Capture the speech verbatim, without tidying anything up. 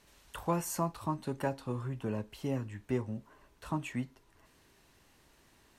trois cent trente-quatre rue de la Pierre du Perron, trente-huit,